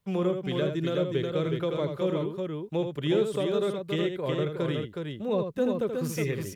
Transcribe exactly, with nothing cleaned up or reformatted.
ମୋର ପିଲାଦିନର ବେକର୍‌ଙ୍କ ପାଖରୁ ମୋ ପ୍ରିୟ ସ୍ୱାଦର କେକ୍ ଅର୍ଡର କରି ମୁଁ ଅତ୍ୟନ୍ତ ଖୁସି ହେଲି।